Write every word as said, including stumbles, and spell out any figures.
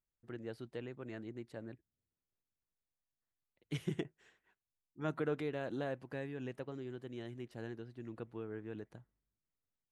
Prendía su tele y ponían Disney Channel. Me acuerdo que era la época de Violeta cuando yo no tenía Disney Channel, entonces yo nunca pude ver Violeta.